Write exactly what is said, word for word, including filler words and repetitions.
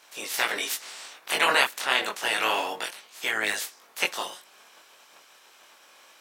seventies. I don't have time to play it all, but here is Tickle.